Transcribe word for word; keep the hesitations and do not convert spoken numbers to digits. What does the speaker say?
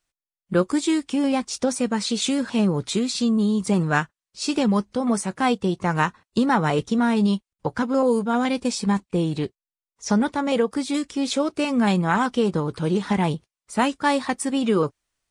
ろくじゅうきゅうや千歳橋周辺を中心に以前は市で最も栄えていたが、今は駅前にお株を奪われてしまっている。そのためろくじゅうきゅう商店街のアーケードを取り払い、再開発ビルを